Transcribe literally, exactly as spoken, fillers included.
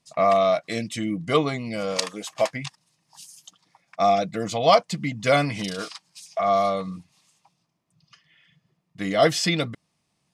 uh, into building uh, this puppy. Uh, there's a lot to be done here. Um, the I've seen a